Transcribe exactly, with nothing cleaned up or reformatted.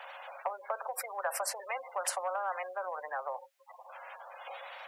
on pot configurar fàcilment qualsevol element de l'ordinador.